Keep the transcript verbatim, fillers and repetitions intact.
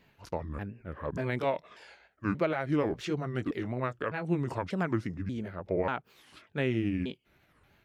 ตอนนั้นนะครับดังนั้นก็หรือเวลาที่เราแบบเชื่อมั่นในตัวเองมากๆการนักลงทุนมีความเชื่อมั่นเป็นสิ่งที่ดีนะครับเพราะว่าใน